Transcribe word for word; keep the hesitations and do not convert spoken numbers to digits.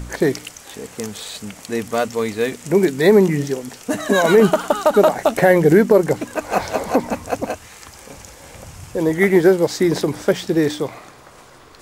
Craig. Check him, leave bad boys out. Don't get them in New Zealand. You know what I mean? Got that kangaroo burger. And the good news is we're seeing some fish today, so